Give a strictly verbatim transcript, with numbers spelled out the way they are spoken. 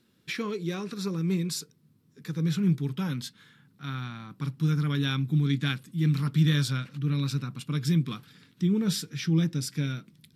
Això hi ha altres elements que també són importants eh, per poder treballar amb comoditat i amb rapidesa durant les etapes. Per exemple, tinc unes xuletes que